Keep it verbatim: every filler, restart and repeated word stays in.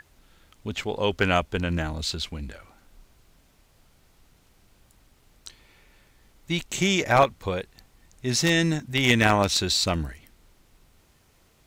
which will open up an analysis window. The key output is in the analysis summary.